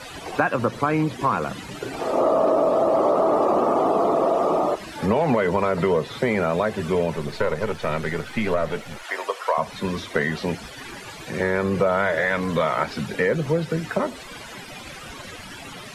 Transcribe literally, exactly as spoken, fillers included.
that of the plane's pilot. Normally, when I do a scene, I like to go onto the set ahead of time to get a feel of it, feel the props and the space, and and uh, and uh, I said, Ed, where's the cut?